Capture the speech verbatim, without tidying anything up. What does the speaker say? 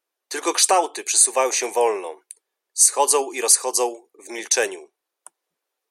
Tylko kształty przesuwają się wolno, schodzą i rozchodzą w milczeniu.